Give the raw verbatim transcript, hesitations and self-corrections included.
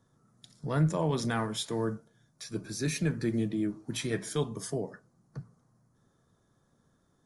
Lenthal was now restored to the position of dignity which he had filled before.